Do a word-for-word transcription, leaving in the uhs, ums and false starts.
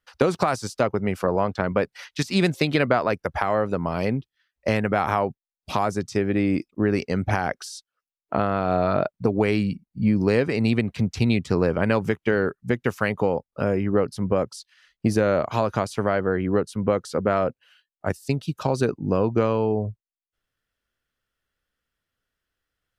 those classes stuck with me for a long time. But just even thinking about like the power of the mind and about how positivity really impacts uh, the way you live and even continue to live. I know Viktor Viktor Frankl, uh, he wrote some books. He's a Holocaust survivor. He wrote some books about, I think he calls it logo.